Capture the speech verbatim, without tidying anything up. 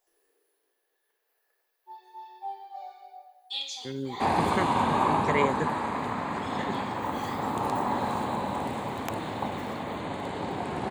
Mm. Credo.